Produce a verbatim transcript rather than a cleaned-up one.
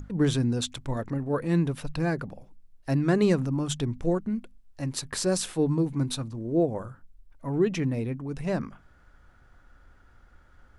Labors in this department were indefatigable, and many of the most important and successful movements of the war originated with him.